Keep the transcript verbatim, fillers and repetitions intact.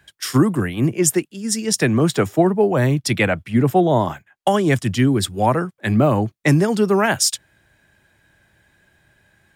TruGreen is the easiest and most affordable way to get a beautiful lawn. All you have to do is water and mow, and they'll do the rest.